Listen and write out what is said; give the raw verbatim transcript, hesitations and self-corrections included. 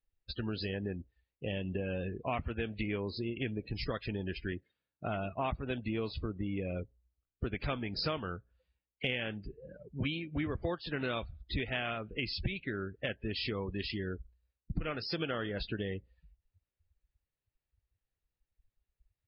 customers in and and uh, offer them deals in the construction industry, uh, offer them deals for the uh, for the coming summer. And we we were fortunate enough to have a speaker at this show this year, put on a seminar yesterday.